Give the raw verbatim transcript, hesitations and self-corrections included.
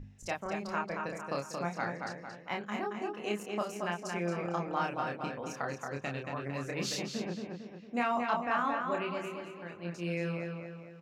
It's definitely a topic that's close to my heart. And I don't think it's close enough to a lot of other people's hearts within an organization. Now, about what it is we currently do,